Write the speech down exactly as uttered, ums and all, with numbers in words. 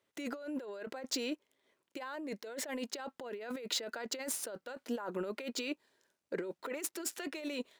तिगोवन दवरपाची त्या नितळसाणीच्या पर्यवेक्षकाचे सतत लागणुकेची रोखडीच तुस्त केली